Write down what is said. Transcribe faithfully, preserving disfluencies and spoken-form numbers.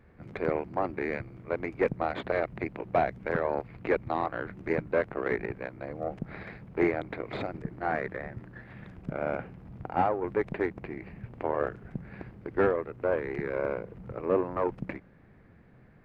until Monday and let me get my staff people back. They're all getting honors and being decorated, and they won't be until Sunday night. And uh, I will dictate to for the girl today uh, a little note to